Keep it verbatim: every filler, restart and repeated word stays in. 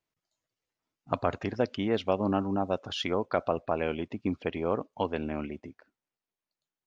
A partir d'aquí es va donar una datació cap al Paleolític inferior o del Neolític.